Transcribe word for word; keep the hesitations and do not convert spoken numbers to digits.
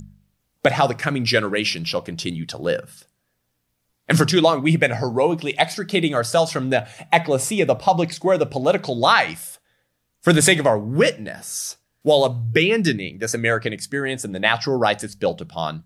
but how the coming generation shall continue to live. And for too long, we have been heroically extricating ourselves from the ecclesia, the public square, the political life, for the sake of our witness, while abandoning this American experience and the natural rights it's built upon